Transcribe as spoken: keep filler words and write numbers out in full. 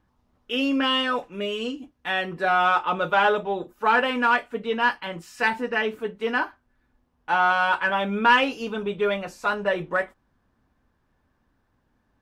email me, and uh, I'm available Friday night for dinner and Saturday for dinner. Uh, and I may even be doing a Sunday breakfast.